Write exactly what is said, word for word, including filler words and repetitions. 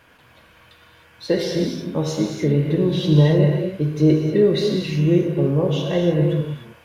Celle-ci, ainsi que les demi-finales, étaient eux aussi jouées en manches aller-retour.